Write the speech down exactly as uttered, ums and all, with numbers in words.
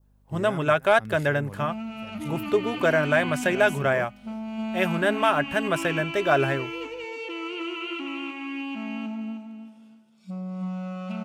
हुन मुलाक़ात कंदड़नि खां गुफ़्तगू करण लाइ मसइला घुराया ऐं हुननि मां अठनि मसइलनि ते ॻाल्हायो।